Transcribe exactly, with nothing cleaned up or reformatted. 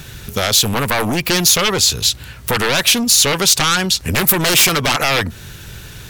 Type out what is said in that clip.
with us in one of our weekend services. For directions, service times, and information about our